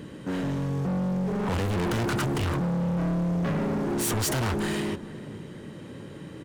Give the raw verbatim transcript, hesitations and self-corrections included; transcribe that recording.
俺にボタンかかってよ。そうしたら